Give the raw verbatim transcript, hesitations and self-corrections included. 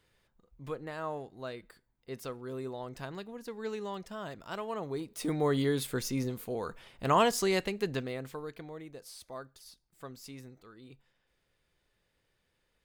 But now, like, it's a really long time. Like, what is a really long time? I don't want to wait two more years for season four. And honestly, I think the demand for Rick and Morty that sparked from season three